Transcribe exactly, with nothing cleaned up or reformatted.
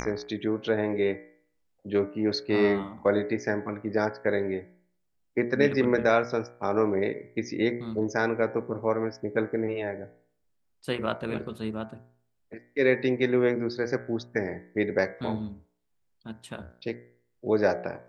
Institute रहेंगे जो कि उसके हाँ। क्वालिटी सैंपल की जांच करेंगे। इतने बिल्कुल बिल्कुल। जिम्मेदार संस्थानों में किसी एक हम्म। इंसान का तो परफॉर्मेंस निकल के नहीं आएगा, सही बात है, है ना। बिल्कुल सही बात है। इसके रेटिंग के लिए वो एक दूसरे से पूछते हैं फीडबैक हम्म फॉर्म। हम्म। अच्छा। ठीक, वो जाता है।